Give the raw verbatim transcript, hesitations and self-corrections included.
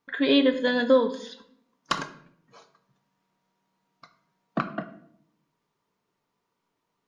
creative than adults.